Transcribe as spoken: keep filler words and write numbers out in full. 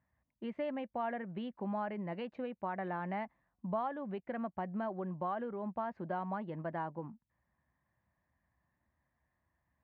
இசையமைப்பாளர் வி. குமாரின் நகைச்சுவை பாடலான பாலு விக்ரம பத்ம உன் பாலு ரோம்பா சுதாமா என்பதாகும்.